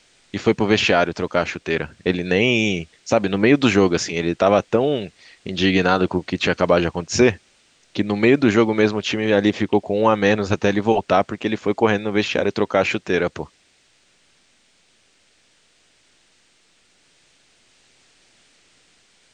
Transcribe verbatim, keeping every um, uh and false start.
e foi pro vestiário trocar a chuteira. Ele nem, sabe, no meio do jogo, assim, ele tava tão indignado com o que tinha acabado de acontecer, que no meio do jogo mesmo o time ali ficou com um a menos até ele voltar, porque ele foi correndo no vestiário e trocar a chuteira, pô.